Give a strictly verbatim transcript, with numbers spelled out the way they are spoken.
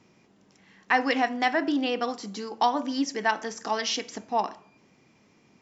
I would have never been able to do all these without the scholarship support